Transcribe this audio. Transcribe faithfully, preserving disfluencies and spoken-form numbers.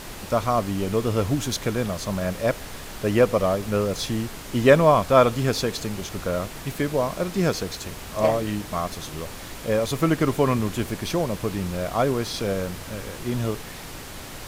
der har vi noget, der hedder Husets Kalender, som er en app, der hjælper dig med at sige, i januar, der er der de her seks ting, du skal gøre. I februar er der de her seks ting, og ja. i marts og så videre. Og selvfølgelig kan du få nogle notifikationer på din iOS-enhed.